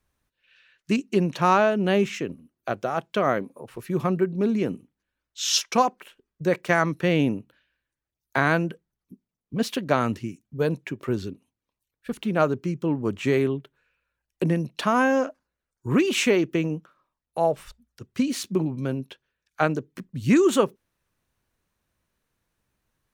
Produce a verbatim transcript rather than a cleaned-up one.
The entire nation at that time of a few hundred million stopped their campaign, and Mister Gandhi went to prison. Fifteen other people were jailed. An entire reshaping of the peace movement and the use of